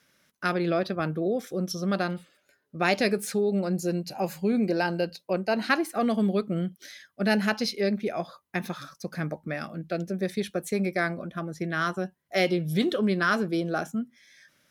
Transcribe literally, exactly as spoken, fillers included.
Aber die Leute waren doof und so sind wir dann weitergezogen und sind auf Rügen gelandet. Und dann hatte ich es auch noch im Rücken. Und dann hatte ich irgendwie auch einfach so keinen Bock mehr. Und dann sind wir viel spazieren gegangen und haben uns die Nase, äh, den Wind um die Nase wehen lassen.